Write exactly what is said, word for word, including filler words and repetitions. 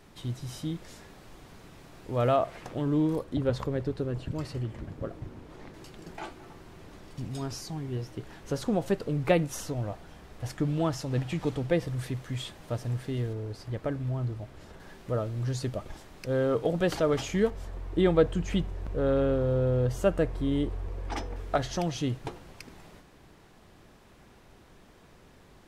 qui est ici. Voilà, on l'ouvre, il va se remettre automatiquement et ça vide plus. Voilà. Moins cent U S D. Ça se trouve en fait on gagne cent là. Parce que moins cent, d'habitude quand on paye ça nous fait plus. Enfin ça nous fait, euh, il n'y a pas le moins devant. Voilà, donc je sais pas. Euh, on rebaisse la voiture et on va tout de suite euh, s'attaquer à changer